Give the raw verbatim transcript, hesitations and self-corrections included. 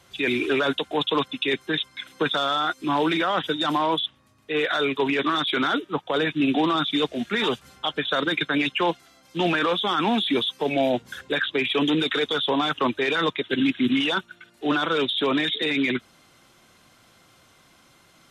y el, el alto costo de los tiquetes pues ha, nos ha obligado a hacer llamados eh, al gobierno nacional, los cuales ninguno han sido cumplidos, a pesar de que se han hecho numerosos anuncios, como la expedición de un decreto de zona de frontera, lo que permitiría unas reducciones en el